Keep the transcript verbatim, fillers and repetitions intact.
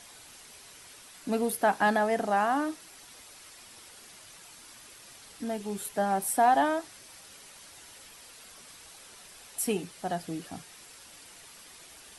Me gusta Ana Berra, me gusta Sara, sí, para su hija.